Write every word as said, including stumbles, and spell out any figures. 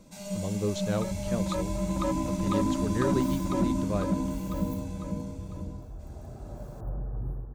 Among those now in council, opinions were nearly equally divided.